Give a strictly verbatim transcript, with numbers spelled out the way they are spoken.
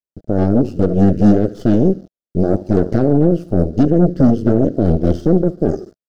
Times W G X C, mark your calendars for Giving Tuesday on December fifth.